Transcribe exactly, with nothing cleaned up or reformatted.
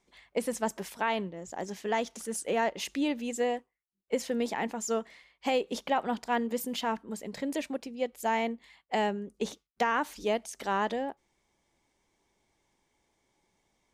ist es was Befreiendes. Also vielleicht ist es eher Spielwiese, ist für mich einfach so, hey, ich glaube noch dran, Wissenschaft muss intrinsisch motiviert sein. Ähm, ich darf jetzt gerade